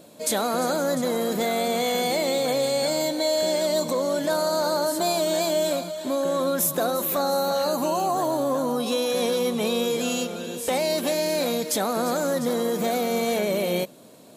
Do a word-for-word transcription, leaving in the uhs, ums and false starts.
जान है मैं गुलामे मुस्तफा हूँ, ये मेरी पहचान है।